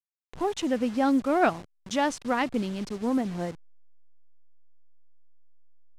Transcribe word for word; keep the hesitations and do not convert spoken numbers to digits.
Portrait of a young girl, just ripening into womanhood.